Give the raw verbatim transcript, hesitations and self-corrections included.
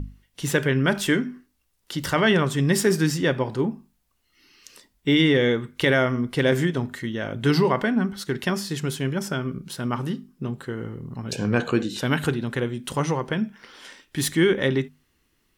qui s'appelle Mathieu, qui travaille dans une S S deux I à Bordeaux, et euh, qu'elle a, qu'elle a vu donc, il y a deux jours à peine, hein, parce que le quinze, si je me souviens bien, c'est un, c'est un mardi. Donc, euh, c'est un mercredi. C'est un mercredi, donc elle a vu trois jours à peine, puisqu'elle est